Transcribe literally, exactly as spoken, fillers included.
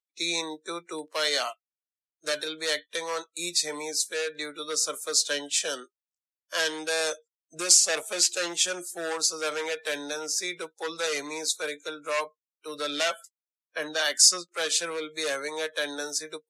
T into two pi r. That will be acting on each hemisphere due to the surface tension, and uh, this surface tension force is having a tendency to pull the hemispherical drop to the left, and the axis pressure will be having a tendency to